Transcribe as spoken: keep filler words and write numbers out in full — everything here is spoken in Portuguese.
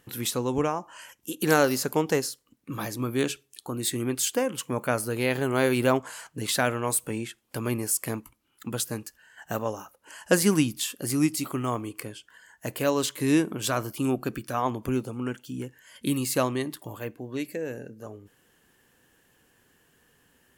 de vista laboral, e, e nada disso acontece. Mais uma vez, condicionamentos externos, como é o caso da guerra, não é? Irão deixar o nosso país também nesse campo bastante abalado. As elites, as elites económicas, aquelas que já detinham o capital no período da monarquia, inicialmente, com a República, dão